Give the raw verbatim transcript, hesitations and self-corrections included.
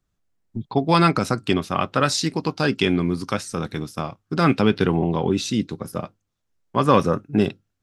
ここはなんかさっきのさ、新しいこと体験の難しさだけどさ、普段食べてるもんが美味しいとかさ、わざわざね、